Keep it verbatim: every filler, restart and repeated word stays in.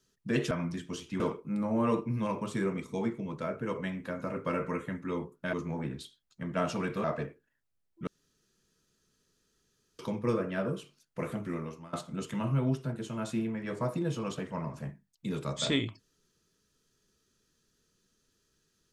De hecho, un dispositivo no lo, no lo considero mi hobby como tal, pero me encanta reparar, por ejemplo, eh, los móviles. En plan, sobre todo Apple. Los compro dañados. Por ejemplo, los más, los que más me gustan, que son así medio fáciles, son los iPhone once y los de atrás. Sí,